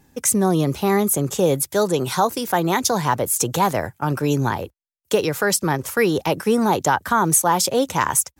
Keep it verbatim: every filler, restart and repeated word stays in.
Six million parents and kids building healthy financial habits together on Greenlight. Get your first month free at greenlight.com slash ACAST